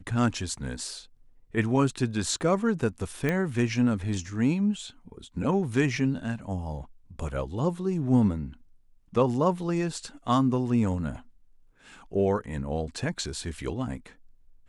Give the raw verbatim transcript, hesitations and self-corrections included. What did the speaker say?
consciousness. It was to discover that the fair vision of his dreams was no vision at all, but a lovely woman, the loveliest on the Leona, or in all Texas if you like.